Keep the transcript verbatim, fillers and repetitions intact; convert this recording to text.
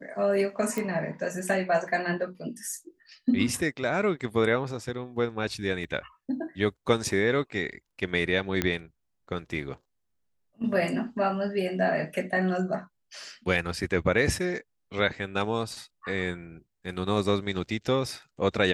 Odio cocinar, entonces ahí vas ganando puntos. ¿Viste? Claro que podríamos hacer un buen match, Dianita. Yo considero que, que me iría muy bien contigo. Bueno, vamos viendo a ver qué tal nos va. Bueno, si te parece, reagendamos en, en unos dos minutitos otra